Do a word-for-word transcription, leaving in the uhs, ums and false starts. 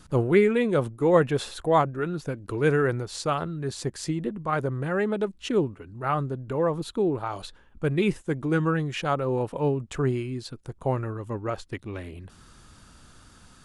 The wheeling of gorgeous squadrons that glitter in the sun is succeeded by the merriment of children round the door of a schoolhouse, beneath the glimmering shadow of old trees at the corner of a rustic lane.